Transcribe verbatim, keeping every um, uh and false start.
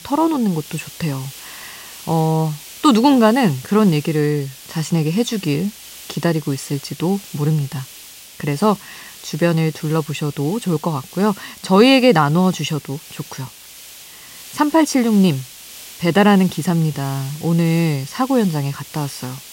털어놓는 것도 좋대요. 어, 또 누군가는 그런 얘기를 자신에게 해주길 기다리고 있을지도 모릅니다. 그래서 주변을 둘러보셔도 좋을 것 같고요. 저희에게 나누어 주셔도 좋고요. 삼팔칠육 님, 배달하는 기사입니다. 오늘 사고 현장에 갔다 왔어요.